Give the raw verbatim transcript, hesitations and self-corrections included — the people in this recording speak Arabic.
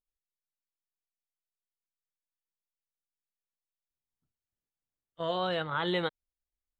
اه يا معلم.